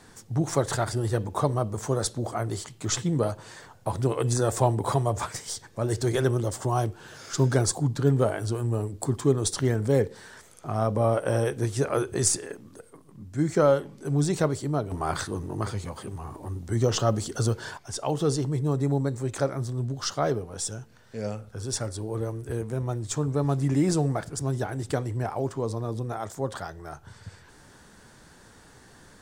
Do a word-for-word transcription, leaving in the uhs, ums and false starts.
Buchvertrag, den ich ja bekommen habe, bevor das Buch eigentlich geschrieben war, auch nur in dieser Form bekommen habe, weil ich, weil ich durch Element of Crime schon ganz gut drin war in so einer kulturindustriellen Welt. Aber äh, ist, Bücher, Musik habe ich immer gemacht und mache ich auch immer. Und Bücher schreibe ich, also als Autor sehe ich mich nur in dem Moment, wo ich gerade an so einem Buch schreibe, weißt du? Ja. Das ist halt so. Oder äh, wenn man schon, wenn man die Lesung macht, ist man ja eigentlich gar nicht mehr Autor, sondern so eine Art Vortragender.